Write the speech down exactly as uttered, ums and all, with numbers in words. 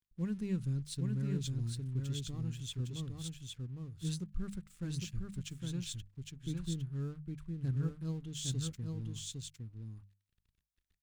One of the events in Mary's life which astonishes her most is the perfect friendship which exists between her and her eldest sister-in-law.